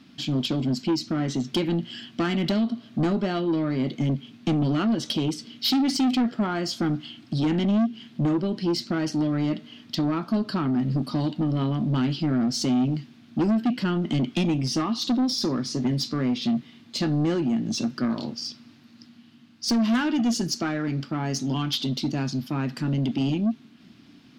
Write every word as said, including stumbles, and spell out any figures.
The National Children's Peace Prize is given by an adult Nobel laureate, and in Malala's case, she received her prize from Yemeni Nobel Peace Prize laureate Tawakkol Karman, who called Malala my hero, saying, "You have become an inexhaustible source of inspiration to millions of girls." So how did this inspiring prize launched in two thousand five come into being?